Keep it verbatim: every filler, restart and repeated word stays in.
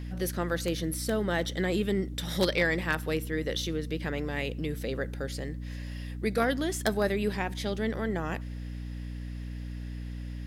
this conversation so much, and I even told Erin halfway through that she was becoming my new favorite person. Regardless of whether you have children or not,